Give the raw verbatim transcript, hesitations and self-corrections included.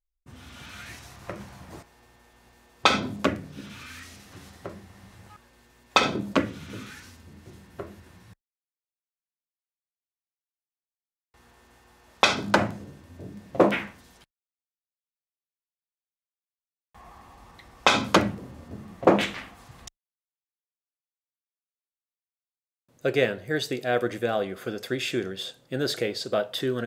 Again, here's the average value for the three shooters, in this case about two and